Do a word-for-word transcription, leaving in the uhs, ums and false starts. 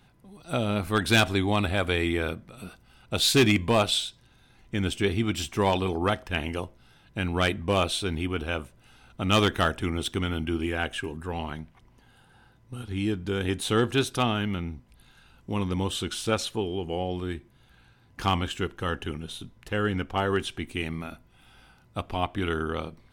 Uh, for example, if you want to have a, a a city bus in the street, he would just draw a little rectangle and write bus, and he would have another cartoonist come in and do the actual drawing. But he had uh, he'd served his time, and one of the most successful of all the comic strip cartoonists. Terry and the Pirates became uh, a popular uh,